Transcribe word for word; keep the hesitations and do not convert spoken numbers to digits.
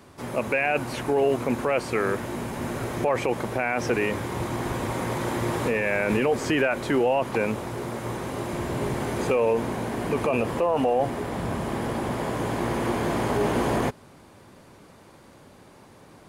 a bad scroll compressor, partial capacity, and you don't see that too often. So look on the thermal.